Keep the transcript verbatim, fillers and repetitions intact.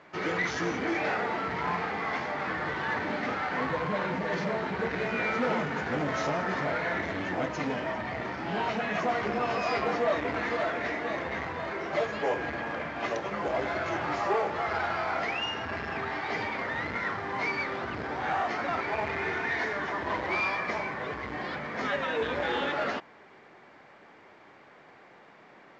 Inside the car, right to left. Now inside the car, second row. Left body, common right, continue strong.